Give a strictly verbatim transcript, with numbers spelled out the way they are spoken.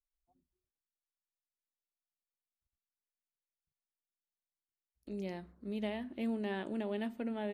Ya, mira, es una, una buena forma